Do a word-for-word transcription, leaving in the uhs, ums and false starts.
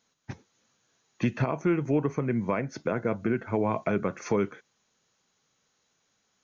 Die Tafel wurde von dem Weinsberger Bildhauer Albert Volk